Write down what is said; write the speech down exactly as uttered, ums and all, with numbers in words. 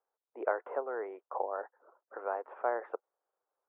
The Artillery Corps provides fire support.